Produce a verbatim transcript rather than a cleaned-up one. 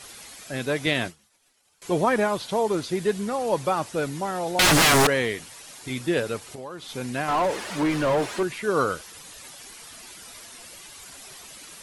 and again. The White House told us he didn't know about the Mar-a-Lago raid. He did, of course, and now we know for sure.